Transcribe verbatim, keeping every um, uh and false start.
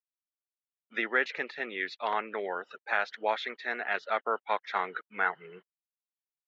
The ridge continues on north past Washington as Upper Pok Chong Mountain.